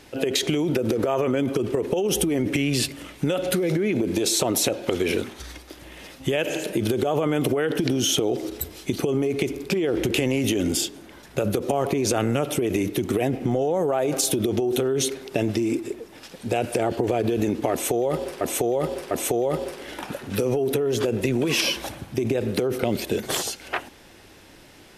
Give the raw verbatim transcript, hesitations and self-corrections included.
exclude that the government could propose to M Ps not to agree with this sunset provision. Yet, if the government were to do so, it will make it clear to Canadians that the parties are not ready to grant more rights to the voters than the, that they are provided in Part four, Part four, Part four, the voters that they wish they get their confidence.